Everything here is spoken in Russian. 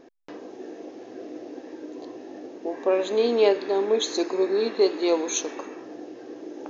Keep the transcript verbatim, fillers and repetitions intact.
упражнения для мышц груди для девушек